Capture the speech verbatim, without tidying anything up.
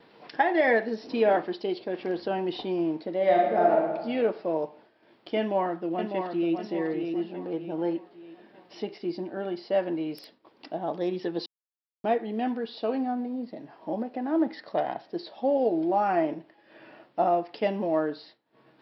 Hi there, this is T R for Stagecoach Road Sewing Machine. Today I've got a beautiful Kenmore of the one fifty-eight series. These were made in the late sixties and early seventies. Uh, ladies of a might remember sewing on these in home economics class. This whole line of Kenmores